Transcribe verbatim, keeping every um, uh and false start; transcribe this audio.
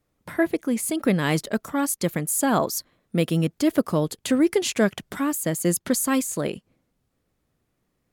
perfectly synchronized across different cells, making it difficult to reconstruct processes precisely.